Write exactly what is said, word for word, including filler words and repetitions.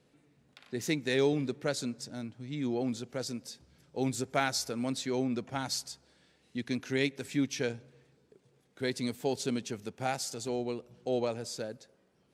They think they own the present, and he who owns the present owns the past, and once you own the past, you can create the future, creating a false image of the past, as Orwell, Orwell has said.